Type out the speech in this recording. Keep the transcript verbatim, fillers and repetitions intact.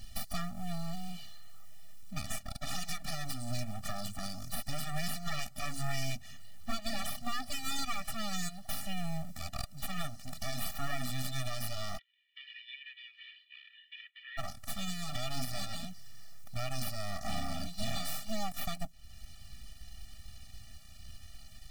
that don't really, yes, that doesn't really label as violence. There's a reason that every, well, you know, smoking it or trying to, sort of, as far as using it as a, cleaning it out as a, not as a, uh, yes, yeah, it's like a